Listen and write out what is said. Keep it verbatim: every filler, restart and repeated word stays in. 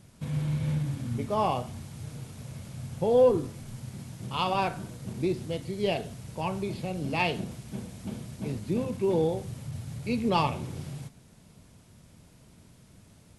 Because whole our this material conditioned life is due to ignorance.